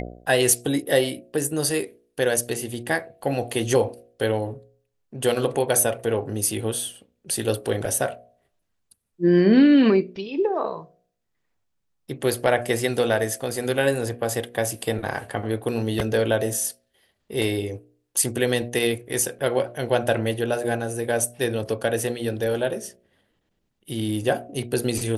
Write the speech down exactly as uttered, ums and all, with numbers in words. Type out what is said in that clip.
Ahí, expli- ahí, pues no sé, pero especifica como que yo, pero yo no lo puedo gastar, pero mis hijos sí los pueden gastar. Mm, muy pilo. Y pues, ¿para qué cien dólares? Con cien dólares no se puede hacer casi que nada. A cambio, con un millón de dólares, eh, simplemente es agua- aguantarme yo las ganas de, gas de no tocar ese millón de dólares y ya. Y pues mis hijos